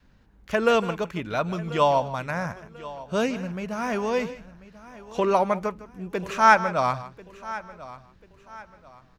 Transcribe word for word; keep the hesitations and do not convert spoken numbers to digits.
แค่เริ่มมันก็ผิดแล้วมึงยอมมานะเฮ้ยมันไม่ได้เว้ยคนเรามันจะเป็นทาสมันเหรอ